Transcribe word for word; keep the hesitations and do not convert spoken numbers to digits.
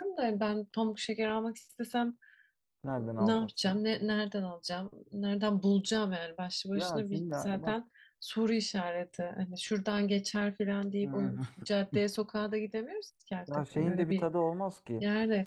da ben pamuk şeker almak istesem Nereden ne alacaksın? yapacağım? Ne, nereden alacağım? Nereden bulacağım yani? Başlı Ya başına bir Zilla bak. zaten soru işareti. Hani şuradan geçer falan deyip o caddeye sokağa da gidemiyoruz ki Ya artık. Yani şeyin de öyle bir bir tadı olmaz ki. yerde